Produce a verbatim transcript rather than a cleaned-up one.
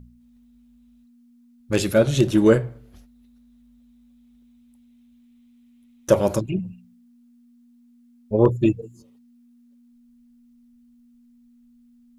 Bah j'ai perdu, j'ai dit ouais. T'as pas entendu? On refait.